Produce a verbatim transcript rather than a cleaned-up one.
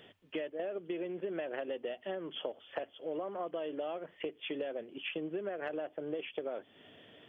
qədər birinci mərhələdə ən çox səs olan adaylar seçkilərin ikinci mərhələsində iştirak